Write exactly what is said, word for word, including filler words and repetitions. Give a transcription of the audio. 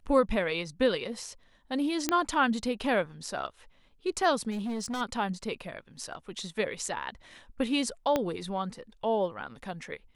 Poor Perry is bilious, and he has not time to take care of himself. He tells me he has not time to take care of himself, which is very sad, but he is always wanted, all around the country.